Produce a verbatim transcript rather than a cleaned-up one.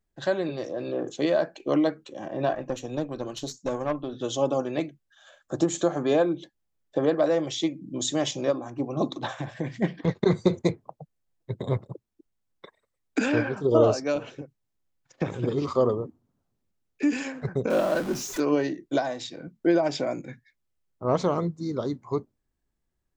تخيل ان ان فريقك يقول لك يعني لا انت مش النجم، ده مانشستر، ده رونالدو، ده ظاهر، ده هو النجم، فتمشي تروح ريال، فريال بعدها يمشيك موسمين عشان يلا هنجيب رونالدو ده. خربت اه الغلاسة. جا- ده ايه الخرا ده؟ آه، ده السوي العاشر، ايه العاشر عندك؟ انا عشان عندي لعيب هوت